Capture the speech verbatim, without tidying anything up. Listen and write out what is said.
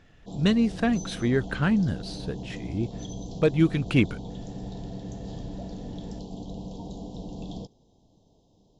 "Many thanks for your kindness," said she, "but you can keep it."